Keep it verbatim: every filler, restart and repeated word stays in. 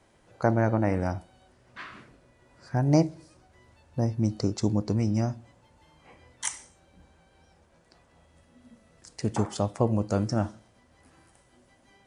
Camera con này là khá nét. Đây mình thử chụp một tấm hình nhá. Thử chụp gió phông một tấm xem nào.